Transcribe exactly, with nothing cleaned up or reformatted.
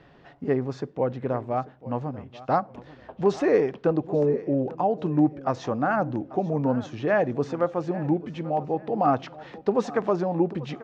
E aí você pode gravar novamente, tá? Você, estando com o auto loop acionado, como o nome sugere, você vai fazer um loop de modo automático. Então você quer fazer um loop de